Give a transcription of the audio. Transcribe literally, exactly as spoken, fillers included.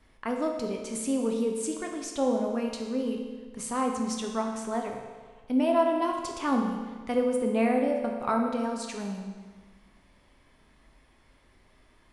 I looked at it to see what he had secretly stolen away to read, besides Mister Brock's letter, and made out enough to tell me that it was the narrative of Armadale's dream.